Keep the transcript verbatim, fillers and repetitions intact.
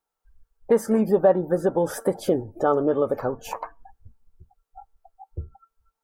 This leaves a very visible stitching down the middle of the couch.